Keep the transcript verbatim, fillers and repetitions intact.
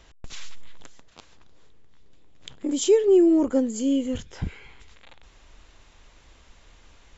вечерний ургант зиверт